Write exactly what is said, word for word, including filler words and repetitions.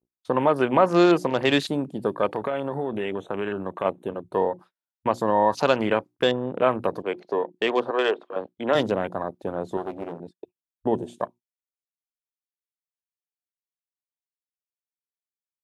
そのまずまず、そのヘルシンキとか都会の方で英語喋れるのかっていうのと、ま、その、さらにラッペンランタとか行くと、英語喋れる人がいないんじゃないかなっていうのは予想できるんですけど、どうでした？